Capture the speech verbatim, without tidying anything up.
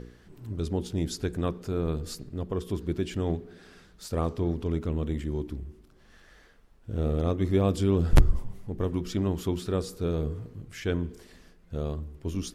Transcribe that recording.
bezmocný vztek nad naprosto zbytečnou ztrátou tolika mladých životů. Rád bych vyjádřil opravdu přímou soustrast všem pozůstalým